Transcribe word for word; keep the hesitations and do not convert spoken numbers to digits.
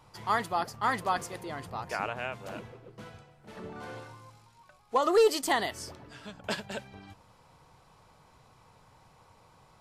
Orange box, orange box, get the orange box. Gotta have that. Waluigi tennis!